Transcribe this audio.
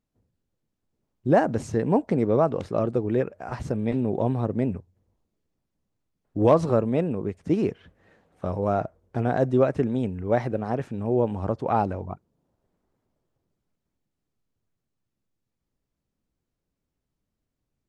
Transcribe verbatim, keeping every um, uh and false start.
لا بس ممكن يبقى بعده، اصل اردا جولير احسن منه وامهر منه واصغر منه بكتير. فهو انا ادي وقت لمين؟ الواحد انا عارف ان هو مهاراته اعلى و...